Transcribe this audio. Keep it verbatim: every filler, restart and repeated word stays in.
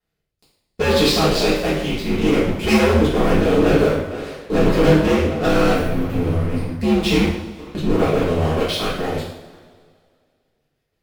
Let's just like to say thank you to Leo Trio, who's behind our logo, Level Colombia, uh, YouTube, there's more about them on our website, guys.